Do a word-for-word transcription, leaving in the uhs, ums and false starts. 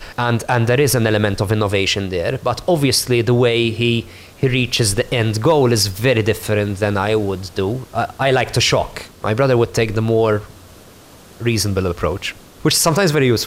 And, and there is an element of innovation there, but obviously the way he, he reaches the end goal is very different than I would do. I, I like to shock. My brother would take the more reasonable approach, which is sometimes very useful.